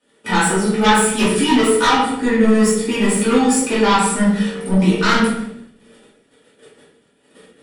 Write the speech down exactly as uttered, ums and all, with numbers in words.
Also du hast hier vieles aufgelöst, vieles losgelassen und die Antwort